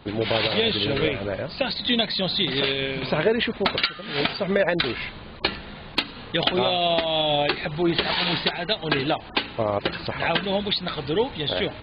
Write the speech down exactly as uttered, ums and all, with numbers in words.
المبادرة صح سي اون اكسيون سي بصح غير يشوفوك بصح ما عندوش يا خويا يحبوا يسعفوا مساعدة اوني لا اه صح نعاونوهم واش نقدروا بيان سور